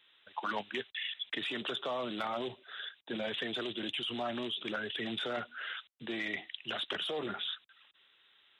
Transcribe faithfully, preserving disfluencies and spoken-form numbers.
de Colombia, que siempre ha estado del lado de la defensa de los derechos humanos, de la defensa de las personas.